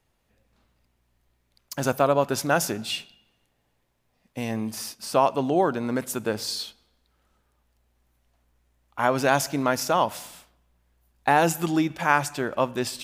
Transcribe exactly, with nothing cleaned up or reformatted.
as I thought about this message and sought the Lord in the midst of this, I was asking myself, as the lead pastor of this